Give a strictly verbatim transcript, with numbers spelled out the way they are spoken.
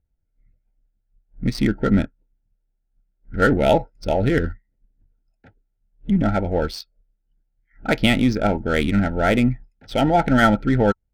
Let me see your equipment. Very well. It's all here. You now have a horse. I can't use it. Oh, great. You don't have riding. So I'm walking around with three horses.